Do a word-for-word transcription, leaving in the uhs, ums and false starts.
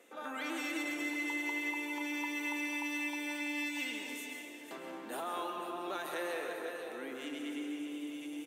Breathe down my head. Breathe.